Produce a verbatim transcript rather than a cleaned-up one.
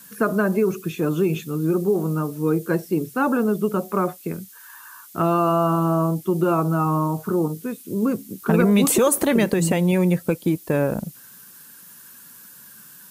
Одна девушка сейчас, женщина, завербована в И К семь Саблино, ждут отправки а, туда на фронт. То есть мы, когда медсестрами, то есть они у них какие-то...